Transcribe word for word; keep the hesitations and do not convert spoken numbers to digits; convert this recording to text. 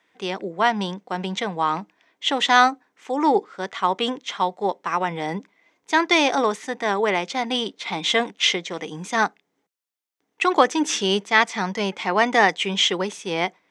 点五万名官兵阵亡，受伤、俘虏和逃兵超过八万人，将对俄罗斯的未来战力产生持久的影响。中国近期加强对台湾的军事威胁，